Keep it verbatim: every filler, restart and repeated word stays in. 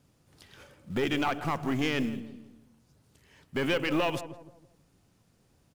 They did not comprehend that every love